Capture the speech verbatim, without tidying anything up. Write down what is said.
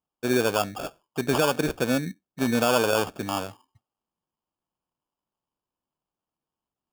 Herida de llanta. Titejava tristament i ignorava la veu estimada.